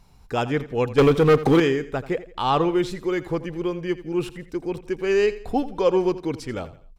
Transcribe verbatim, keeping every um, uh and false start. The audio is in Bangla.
কাজের পর্যালোচনা করে তাকে আরো বেশি করে ক্ষতিপূরণ দিয়ে পুরস্কৃত করতে পেরে খুব গর্ববোধ করছিলাম।